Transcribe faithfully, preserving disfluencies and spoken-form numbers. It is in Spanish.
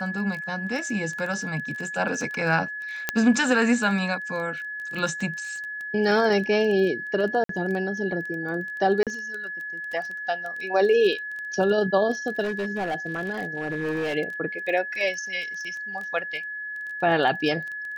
tanto me cantes y espero se me quite esta resequedad. Pues muchas gracias, amiga, por, por los tips. No, de qué, y trata de usar menos el retinol. Tal vez eso es lo que te esté afectando. Igual y solo dos o tres veces a la semana en lugar de diario, porque creo que ese sí es muy fuerte para la piel.